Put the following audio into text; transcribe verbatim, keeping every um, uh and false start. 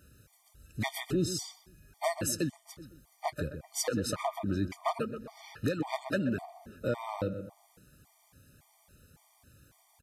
سألت سأل الصحافي المزيد قالوا أن